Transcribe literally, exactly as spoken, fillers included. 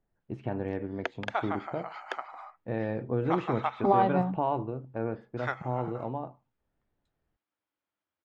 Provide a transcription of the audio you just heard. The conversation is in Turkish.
İskender yiyebilmek için kuyrukta. Ee, özlemişim açıkçası. Ya Vay be. biraz pahalı. Evet, biraz pahalı ama